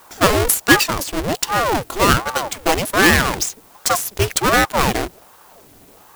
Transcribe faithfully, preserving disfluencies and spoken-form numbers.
Planned specials from retail clear within twenty-four hours. To speak to an operator,